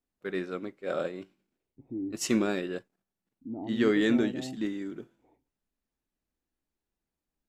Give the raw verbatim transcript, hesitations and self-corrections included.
pereza me quedaba ahí Sí. encima de ella. No, a Y mí me lloviendo, tocaba y yo era... sí le di duro.